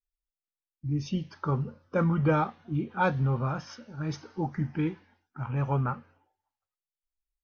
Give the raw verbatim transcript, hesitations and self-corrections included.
Des sites comme Tamuda et Ad Novas restent occupés par les Romains.